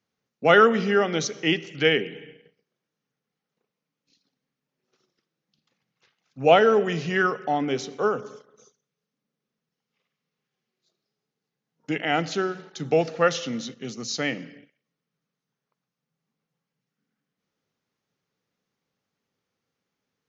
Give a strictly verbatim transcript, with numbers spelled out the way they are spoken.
Why are we here on this eighth day? Why are we here on this earth? The answer to both questions is the same.